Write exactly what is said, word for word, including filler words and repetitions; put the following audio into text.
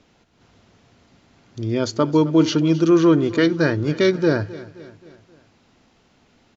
я с тобой больше не дружу никогда никогда